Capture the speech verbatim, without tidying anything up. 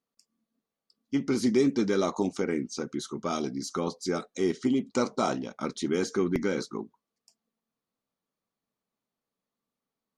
Il presidente della Conferenza Episcopale di Scozia è Philip Tartaglia, arcivescovo di Glasgow.